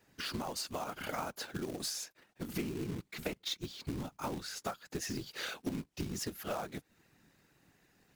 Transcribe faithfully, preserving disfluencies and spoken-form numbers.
Schmaus war ratlos. Wen quetsch ich nur aus, dachte sie sich um diese Frage